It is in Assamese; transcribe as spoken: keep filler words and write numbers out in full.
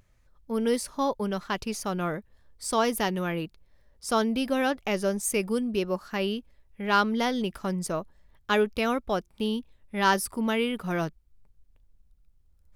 ঊনৈছ শ ঊনষাঠি চনৰ ছয় জানুৱাৰীত চণ্ডীগড়ত এজন চেগুন ব্যৱসায়ী ৰামলাল নিখঞ্জ আৰু তেওঁৰ পত্নী ৰাজকুমাৰীৰ ঘৰত